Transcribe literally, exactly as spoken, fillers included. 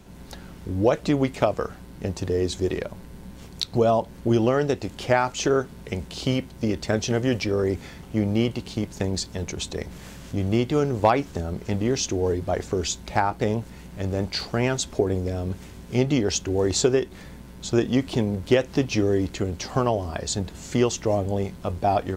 What did we cover in today's video? Well, we learned that to capture and keep the attention of your jury, you need to keep things interesting. You need to invite them into your story by first tapping and then transporting them into your story so that, so that you can get the jury to internalize and to feel strongly about your